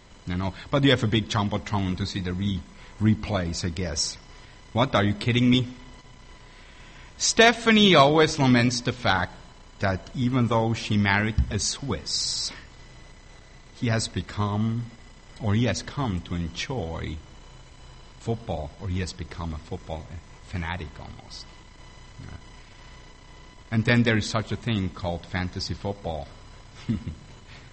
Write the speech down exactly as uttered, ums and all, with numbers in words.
You know, but you have a big jumbotron to see the re- replays, I guess. What, are you kidding me? Stephanie always laments the fact that even though she married a Swiss, he has become, or he has come to enjoy football, or he has become a football fanatic almost. Yeah. And then there is such a thing called fantasy football.